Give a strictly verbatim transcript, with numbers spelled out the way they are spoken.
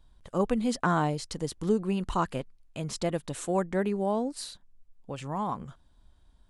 To open his eyes to this blue-green pocket instead of to four dirty walls was wrong.